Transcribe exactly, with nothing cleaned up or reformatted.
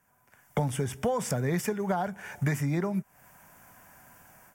con su esposa de ese lugar, decidieron